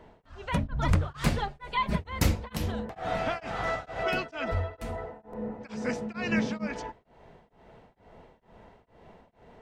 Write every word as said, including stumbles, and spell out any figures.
Die Welt verbrennt so. Also, vergeltet wird die Tasche. Hey, Milton! Das ist deine Schuld!